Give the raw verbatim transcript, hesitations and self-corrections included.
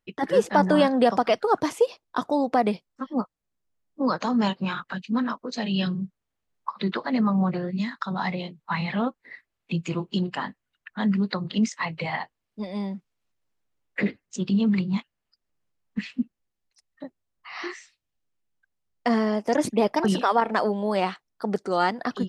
Tapi Itu sepatu sama yang dia top. pakai tuh apa sih? Aku lupa deh. Aku nggak aku nggak tahu mereknya apa. Cuman aku cari yang waktu itu kan emang modelnya kalau ada yang viral ditiruin kan. Kan dulu Tom Kings ada. Mm-mm. Jadinya belinya. Uh, terus dia kan Oh iya. suka warna ungu ya. Kebetulan aku